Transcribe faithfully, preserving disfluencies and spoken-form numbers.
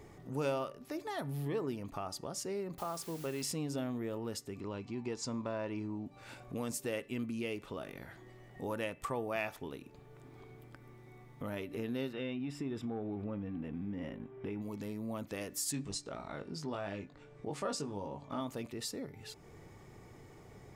Well, they're not really impossible. I say impossible, but it seems unrealistic. Like, you get somebody who wants that N B A player or that pro athlete, right? And and you see this more with women than men. They they want that superstar. It's like, well, first of all, I don't think they're serious.